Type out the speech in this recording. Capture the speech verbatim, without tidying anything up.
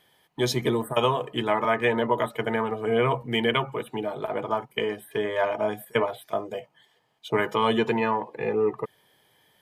Yo sí que lo he usado y la verdad que en épocas que tenía menos dinero, dinero, pues mira, la verdad que se agradece bastante. Sobre todo yo tenía el